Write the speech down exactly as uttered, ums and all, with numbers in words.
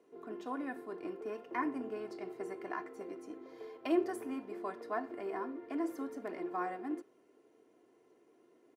Control your food intake and engage in physical activity. Aim to sleep before twelve A M in a suitable environment.